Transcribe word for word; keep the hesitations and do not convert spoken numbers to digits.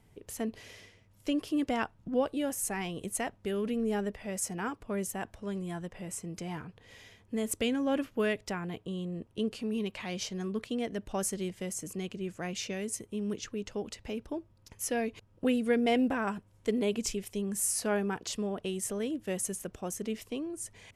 And thinking about what you're saying, is that building the other person up or is that pulling the other person down? And there's been a lot of work done in, in communication and looking at the positive versus negative ratios in which we talk to people. So we remember the negative things so much more easily versus the positive things.